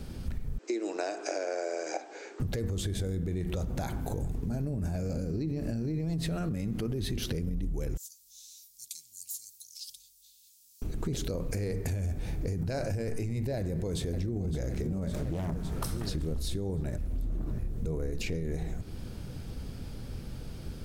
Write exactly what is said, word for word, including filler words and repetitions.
in una... Eh... Un tempo si sarebbe detto attacco, ma non un ridimensionamento dei sistemi di welfare. Questo è, è da, in Italia poi si aggiunga che noi abbiamo una situazione dove c'è